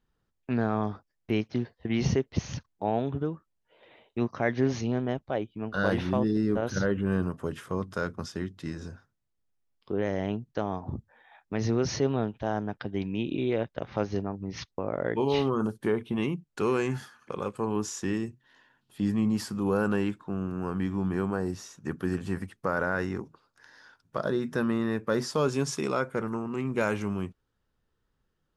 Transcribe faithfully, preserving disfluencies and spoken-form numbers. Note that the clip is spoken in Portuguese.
Não, peito, tríceps, ombro e o cardiozinho, né, pai? Que não Ah, pode de faltar. lei, o cardio, né? Não pode faltar, com certeza. É, então. Mas e você, mano? Tá na academia? Tá fazendo algum Pô, esporte? mano, pior que nem tô, hein? Falar pra você. Fiz no início do ano aí com um amigo meu, mas depois ele teve que parar e eu parei também, né? Pra ir sozinho, sei lá, cara, eu não, não engajo muito.